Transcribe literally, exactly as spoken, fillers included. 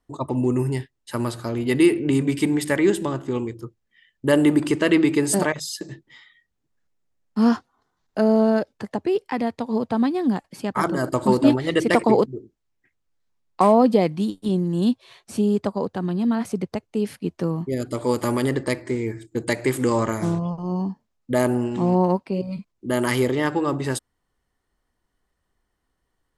Muka pembunuhnya sama sekali. Jadi dibikin misterius banget film itu. Dan dibikin kita dibikin Eh, stres. ah, eh, tetapi ada tokoh utamanya nggak? Siapa tuh? Ada tokoh Maksudnya utamanya si tokoh detektif. ut oh jadi ini si tokoh utamanya malah si detektif gitu. Ya, tokoh utamanya detektif. Detektif dua orang. Oh, Dan oh oke. dan akhirnya aku nggak bisa